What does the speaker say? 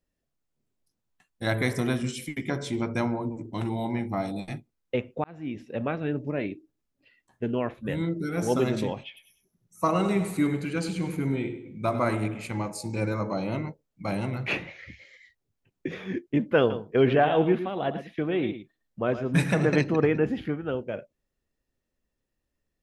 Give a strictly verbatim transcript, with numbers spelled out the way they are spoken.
É a questão da justificativa até onde, onde o homem vai, né? É quase isso, é mais ou menos por aí. The Northman, Hum, O Homem do interessante. Norte. Falando em filme, tu já assistiu um filme da Bahia aqui chamado Cinderela Baiana? Baiana? Então, eu já ouvi falar desse filme aí, mas eu nunca me aventurei nesse filme não, cara.